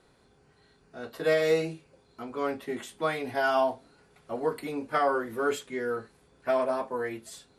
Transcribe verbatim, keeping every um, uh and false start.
Uh, today I'm going to explain how a working power reverse gear, how it operates